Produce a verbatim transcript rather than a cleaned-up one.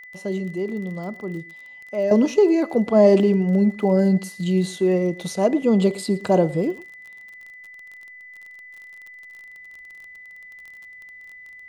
passagem dele no Napoli, é, eu não cheguei a acompanhar ele muito antes disso. É, tu sabe de onde é que esse cara veio?